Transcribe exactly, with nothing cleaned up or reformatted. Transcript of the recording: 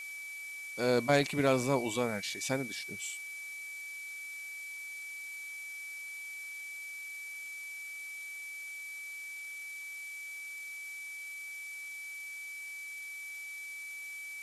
Ee, belki biraz daha uzar her şey. Sen ne düşünüyorsun?